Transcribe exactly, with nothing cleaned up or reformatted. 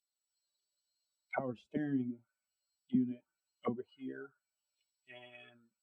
power steering unit over here, and